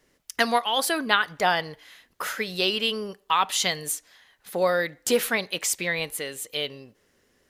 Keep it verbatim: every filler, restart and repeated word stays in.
And we're also not done creating options for different experiences in